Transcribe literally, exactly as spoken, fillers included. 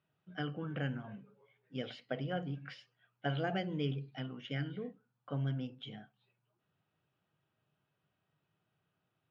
algun renom, i els periòdics parlaven d'ell elogiant-lo com a metge.